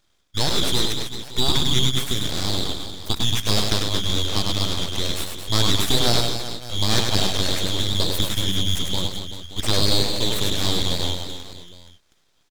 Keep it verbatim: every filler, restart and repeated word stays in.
Not as like, don't really think out for each podcast, you know, I'm not going to guess. Mind you, still have my podcast, I think about fifteen minutes a month, which I like, okay, now, you know.